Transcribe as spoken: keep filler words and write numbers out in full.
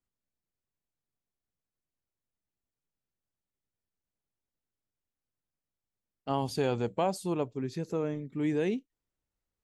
Ah, o sea, de paso, la policía estaba incluida ahí.